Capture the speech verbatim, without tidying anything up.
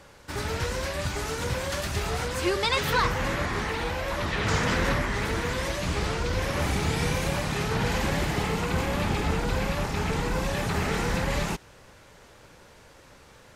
Two minutes left.